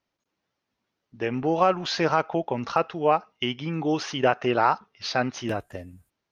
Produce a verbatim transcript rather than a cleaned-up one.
Denbora luzerako kontratua egingo zidatela esan zidaten.